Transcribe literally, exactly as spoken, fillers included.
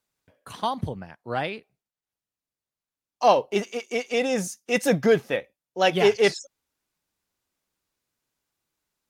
compliment, right? Oh, it it, it is. It's a good thing. Like yes. if